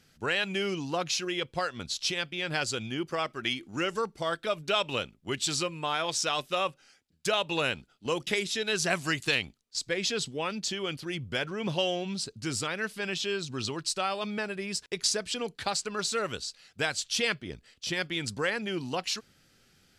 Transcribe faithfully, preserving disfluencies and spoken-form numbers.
Brand new luxury apartments. Champion has a new property, River Park of Dublin, which is a mile south of Dublin. Location is everything. Spacious one, two, and three bedroom homes, designer finishes, resort-style amenities, exceptional customer service. That's Champion. Champion's brand new luxury...